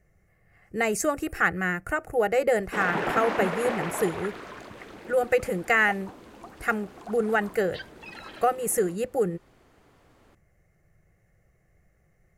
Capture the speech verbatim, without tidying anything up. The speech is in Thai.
ในช่วงที่ผ่านมาครอบครัวได้เดินทางเข้าไปยื่นหนังสือรวมไปถึงการทำบุญวันเกิดก็มีสื่อญี่ปุ่น